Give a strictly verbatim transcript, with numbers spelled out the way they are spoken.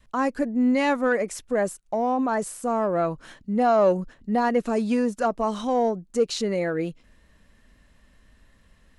I could never express all my sorrow. No, not if I used up a whole dictionary.